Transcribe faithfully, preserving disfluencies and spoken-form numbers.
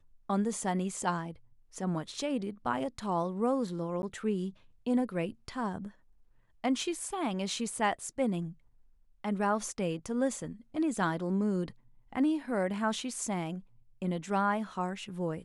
on the sunny side, somewhat shaded by a tall rose-laurel tree in a great tub. And she sang as she sat spinning, and Ralph stayed to listen in his idle mood, and he heard how she sang in a dry, harsh voice.